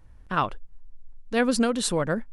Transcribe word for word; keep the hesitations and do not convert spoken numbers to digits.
Out. There was no disorder.